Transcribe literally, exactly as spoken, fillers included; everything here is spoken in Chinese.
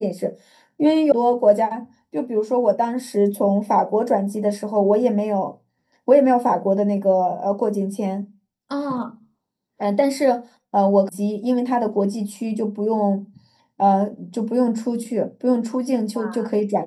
也是，因为有多国家，就比如说我当时从法国转机的时候，我也没有，我也没有法国的那个呃过境签。啊，嗯，但是呃，我籍因为它的国际区就不用，呃，就不用出去，不用出境就就可以转